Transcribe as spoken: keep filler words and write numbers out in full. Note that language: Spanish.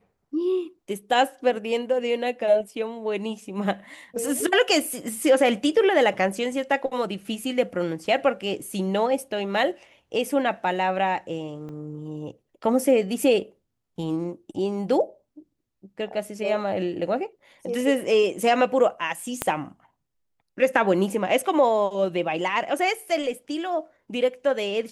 Te estás perdiendo de una canción buenísima. O sea, ¿Sí? solo que, sí- sí, o sea, el título de la canción sí está como difícil de pronunciar porque si no estoy mal, es una palabra en, ¿cómo se dice? In- hindú, creo que así se Ok. llama el lenguaje. Sí, sí. Entonces, eh, se llama puro Asisam. Pero está buenísima. Es como de bailar. O sea, es el estilo directo de Ed